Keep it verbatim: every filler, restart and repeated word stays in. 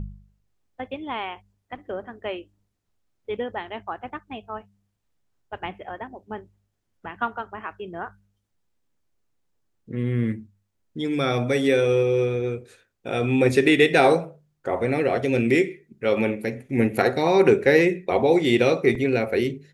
Đó chính là cánh cửa thần kỳ sẽ đưa bạn ra khỏi cái đất này thôi. Và bạn sẽ ở đó một mình. Bạn không cần phải học gì nữa. Ừ. Nhưng mà bây giờ ờ, mình sẽ đi đến đâu? Cậu phải nói rõ cho mình biết. Rồi mình phải mình phải có được cái bảo bối gì đó, kiểu như là phải